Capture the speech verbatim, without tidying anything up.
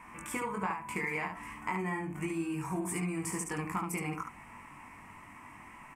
kill the bacteria, and then the host immune system comes in and